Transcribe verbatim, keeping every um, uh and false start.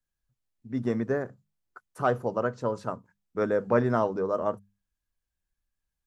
Bir gemide tayfa olarak çalışan. Böyle balina avlıyorlar. Artık